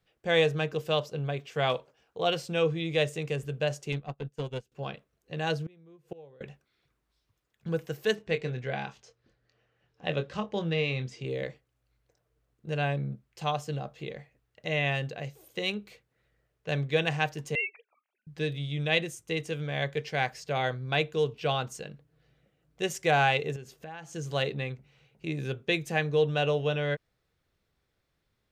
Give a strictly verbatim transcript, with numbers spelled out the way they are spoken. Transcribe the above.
Perry has Michael Phelps and Mike Trout. Let us know who you guys think has the best team up until this point. And as we move forward with the fifth pick in the draft, I have a couple names here that I'm tossing up here. And I think that I'm going to have to take the United States of America track star, Michael Johnson. This guy is as fast as lightning. He's a big-time gold medal winner